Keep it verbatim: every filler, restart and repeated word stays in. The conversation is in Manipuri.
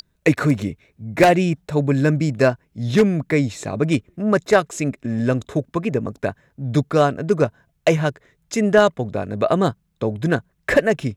ꯑꯩꯈꯣꯏꯒꯤ ꯒꯥꯔꯤ ꯊꯧꯕ ꯂꯝꯕꯤꯗ ꯌꯨꯝ-ꯀꯩ ꯁꯥꯕꯒꯤ ꯃꯆꯥꯛꯁꯤꯡ ꯂꯪꯊꯣꯛꯄꯒꯤꯗꯃꯛꯇ ꯗꯨꯀꯥꯟ ꯑꯗꯨꯒ ꯑꯩꯍꯥꯛ ꯆꯤꯟꯗꯥ-ꯄꯥꯎꯗꯥꯅꯕ ꯑꯃ ꯇꯧꯗꯨꯅ ꯈꯠꯅꯈꯤ ꯫